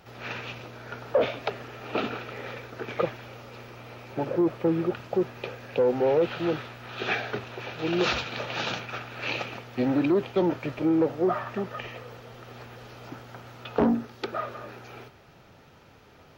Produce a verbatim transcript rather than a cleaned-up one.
Макупаюкут, тамаасман. Куна. Ингилут там кипнахут.